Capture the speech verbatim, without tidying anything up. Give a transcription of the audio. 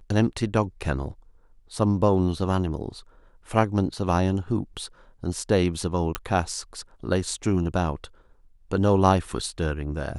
An empty dog kennel, some bones of animals, fragments of iron hoops and staves of old casks lay strewn about, but no life was stirring there.